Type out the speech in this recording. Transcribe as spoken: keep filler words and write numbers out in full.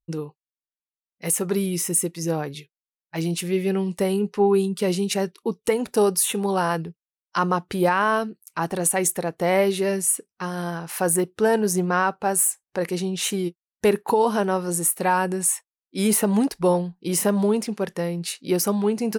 É sobre isso esse episódio. A gente vive num tempo em que a gente é o tempo todo estimulado a mapear, a traçar estratégias, a fazer planos e mapas para que a gente percorra novas estradas. E isso é muito bom, isso é muito importante. E eu sou muito